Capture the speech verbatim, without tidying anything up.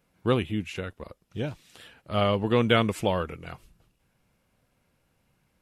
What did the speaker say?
Really huge jackpot. Yeah. Uh, we're going down to Florida now.